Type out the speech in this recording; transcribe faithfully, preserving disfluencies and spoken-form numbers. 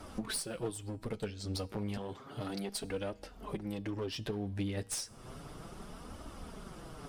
Už se ozvu, protože jsem zapomněl něco dodat, hodně důležitou věc.